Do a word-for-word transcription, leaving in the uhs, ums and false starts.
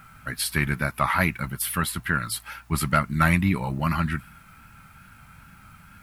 stated that the height of its first appearance was about ninety or one hundred